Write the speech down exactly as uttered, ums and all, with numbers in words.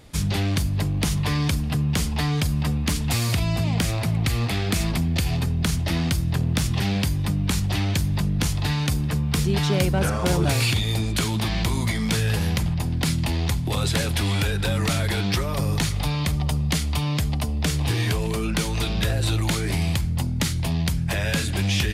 D J Buzz Promo. Was have to let that ragged drop. The oil on the desert way has been shaken.